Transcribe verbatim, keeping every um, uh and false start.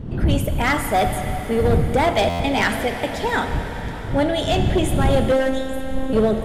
Increase assets, we will debit an asset account. When we increase liabilities, we will